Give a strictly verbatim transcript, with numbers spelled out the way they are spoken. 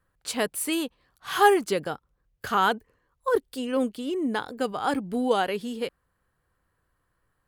چھت سے ہر جگہ کھاد اور کیڑوں کی ناگوار بو آ رہی ہے۔